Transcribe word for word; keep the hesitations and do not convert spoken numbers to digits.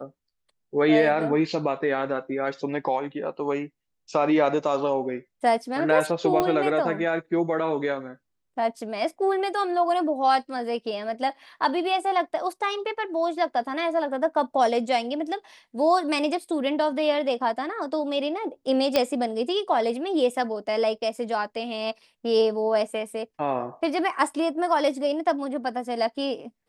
वही है वही यार, तो। वही सब बातें याद आती है। आज तुमने कॉल किया तो वही सारी यादें ताजा हो गई। सच में वरना मतलब ऐसा सुबह से स्कूल लग में रहा तो, था कि यार क्यों बड़ा हो गया मैं। सच में स्कूल में तो हम लोगों ने बहुत मजे किए हैं मतलब। अभी भी ऐसा लगता है उस टाइम पे, पर बोझ लगता था ना, ऐसा लगता था कब कॉलेज जाएंगे मतलब। वो मैंने जब स्टूडेंट ऑफ द ईयर देखा था ना, तो मेरी ना इमेज ऐसी बन गई थी कि कॉलेज में ये सब होता है, लाइक ऐसे जाते हैं, ये वो ऐसे ऐसे। हाँ। फिर जब मैं असलियत में कॉलेज गई ना, तब मुझे पता चला कि